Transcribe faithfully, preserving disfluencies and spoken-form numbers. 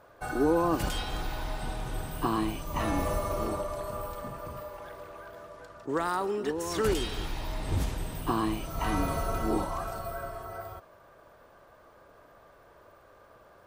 War. I am war. Round war. three. I am war.